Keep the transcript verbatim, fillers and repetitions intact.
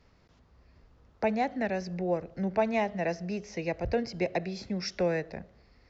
понятно разбор ну понятно разбиться я потом тебе объясню что это